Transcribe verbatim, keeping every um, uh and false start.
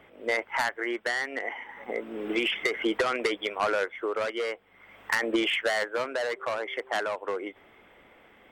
تقریبا ریش سفیدان بگیم، حالا شورای اندیشورزان برای کاهش طلاق رویی